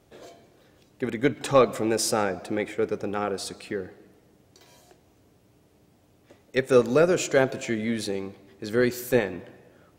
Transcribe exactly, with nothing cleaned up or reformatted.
Give it a good tug from this side to make sure that the knot is secure. If the leather strap that you're using is very thin,